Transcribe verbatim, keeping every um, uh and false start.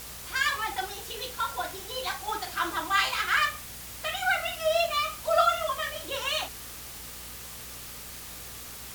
ถ้ามันจะมีชีวิตครอบครัวที่ดีแล้วกูจะทำทำไมล่ะฮะ